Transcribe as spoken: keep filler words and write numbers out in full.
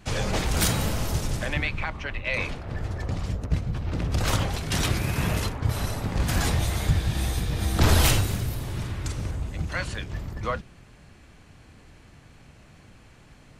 Enemy captured A. Impressive. You are